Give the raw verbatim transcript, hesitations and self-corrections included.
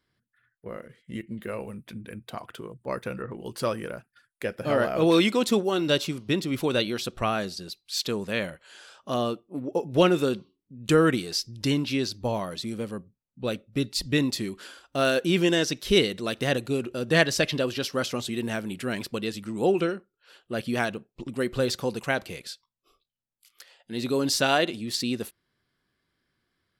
where you can go and, and, and talk to a bartender who will tell you to get the hell All right. out. Oh, well, you go to one that you've been to before that you're surprised is still there. Uh, w- one of the dirtiest, dingiest bars you've ever like been to. Uh, even as a kid, like they had a good, uh, they had a section that was just restaurants, so you didn't have any drinks. But as you grew older, like you had a great place called the Crab Cakes. And as you go inside, you see the